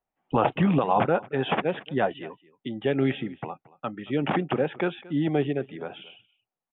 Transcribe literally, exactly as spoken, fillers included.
L'estil de l'obra és fresc i àgil, ingenu i simple, amb visions pintoresques i imaginatives.